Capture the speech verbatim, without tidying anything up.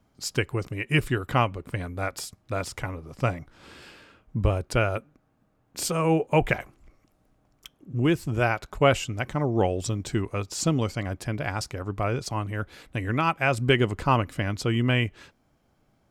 stick with me. If you're a comic book fan, that's, that's kind of the thing. But, uh, so, okay. With that question, that kind of rolls into a similar thing I tend to ask everybody that's on here. Now, you're not as big of a comic fan, so you may